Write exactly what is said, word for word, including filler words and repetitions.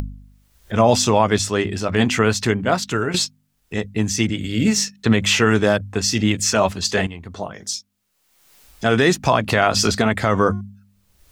It also obviously is of interest to investors in, in C D Es to make sure that the C D itself is staying in compliance. Now, today's podcast is going to cover